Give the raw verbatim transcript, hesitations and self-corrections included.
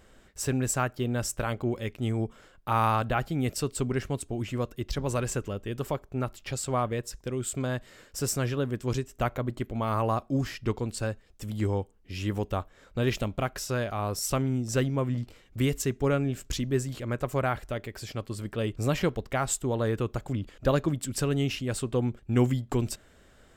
sedmdesáti jedna stránkovou e-knihu a dá ti něco, co budeš moct používat i třeba za deset let. Je to fakt nadčasová věc, kterou jsme se snažili vytvořit tak, aby ti pomáhala už do konce tvýho života. Najdeš tam praxe a samý zajímavý věci podaný v příbězích a metaforách, tak jak seš na to zvyklý z našeho podcastu, ale je to takový daleko víc ucelenější a jsou tam nový koncept.